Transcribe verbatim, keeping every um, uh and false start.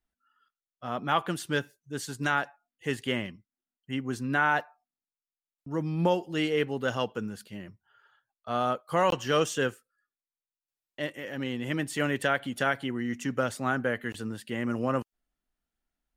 Uh, Malcolm Smith, this is not his game. He was not remotely able to help in this game. Uh, Carl Joseph, I, I mean, him and Sione Takitaki were your two best linebackers in this game, and one of